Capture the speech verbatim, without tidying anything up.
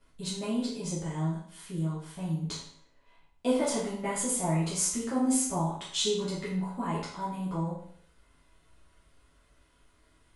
It made Isabel feel faint. If it had been necessary to speak on the spot, she would have been quite unable.